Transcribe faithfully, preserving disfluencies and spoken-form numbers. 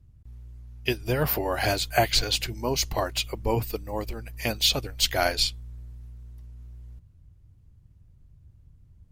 It therefore has access to most parts of both the northern and southern skies.